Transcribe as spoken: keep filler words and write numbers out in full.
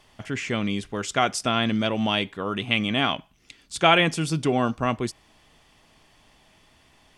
after Shoney's, where Scott Stein and Metal Mike are already hanging out. Scott answers the door and promptly